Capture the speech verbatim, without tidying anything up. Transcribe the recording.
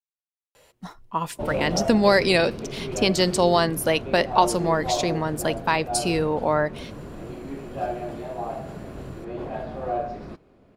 Off-brand, the more, you know, tangential ones, like but also more extreme ones like five two or